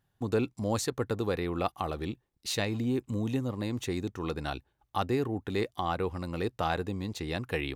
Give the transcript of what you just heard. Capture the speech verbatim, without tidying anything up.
മുതൽ മോശപ്പെട്ടത് വരെയുള്ള അളവിൽ ശൈലിയെ മൂല്യനിർണ്ണയം ചെയ്തിട്ടുള്ളതിനാൽ അതേ റൂട്ടിലെ ആരോഹണങ്ങളെ താരതമ്യം ചെയ്യാൻ കഴിയും.